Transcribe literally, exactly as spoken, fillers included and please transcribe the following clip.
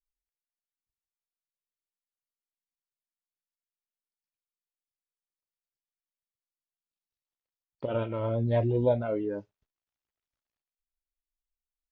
para no dañarles la Navidad.